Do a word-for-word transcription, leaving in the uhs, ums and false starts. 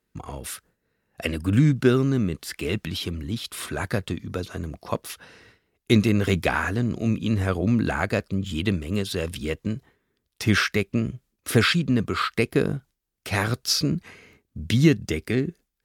auf. Eine Glühbirne mit gelblichem Licht flackerte über seinem Kopf. In den Regalen um ihn herum lagerten jede Menge Servietten, Tischdecken, verschiedene Bestecke, Kerzen, Bierdeckel,